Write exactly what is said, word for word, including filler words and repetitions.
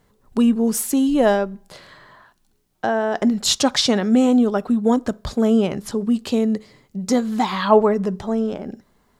We will see a, a, an instruction, a manual, like we want the plan so we can devour the plan.